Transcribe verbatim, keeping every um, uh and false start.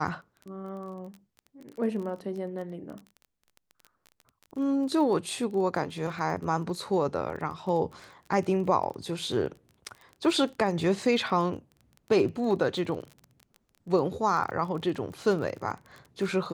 吧。嗯，为什么要推荐那里呢？嗯，就我去过，感觉还蛮不错的。然后爱丁堡就是就是感觉非常北部的这种文化，然后这种氛围吧，就是和